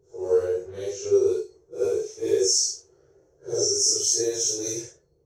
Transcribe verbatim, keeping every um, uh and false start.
or make sure that, that it fits, because it's substantially